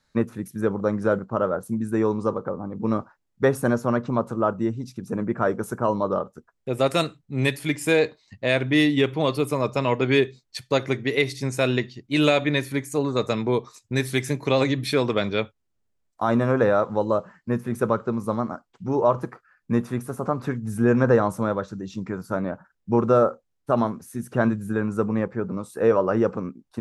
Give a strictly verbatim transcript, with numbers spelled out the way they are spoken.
Netflix bize buradan güzel bir para versin. Biz de yolumuza bakalım. Hani bunu beş sene sonra kim hatırlar diye hiç kimsenin bir kaygısı kalmadı artık. Ya zaten Netflix'e eğer bir yapım atıyorsan zaten orada bir çıplaklık, bir eşcinsellik illa bir Netflix'te olur zaten. Bu Netflix'in kuralı gibi bir şey oldu bence. Aynen öyle ya. Valla Netflix'e baktığımız zaman bu artık Netflix'te satan Türk dizilerine de yansımaya başladı işin kötüsü. Hani burada tamam siz kendi dizilerinizde bunu yapıyordunuz. Eyvallah yapın.